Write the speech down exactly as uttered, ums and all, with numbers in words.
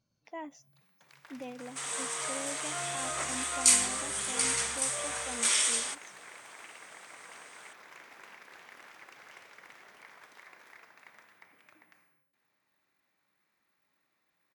Cast de las estrellas acompañadas son poco conocidas.